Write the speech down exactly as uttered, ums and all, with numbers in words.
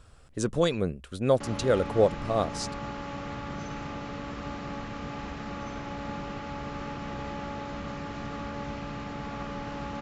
His appointment was not until a quarter past.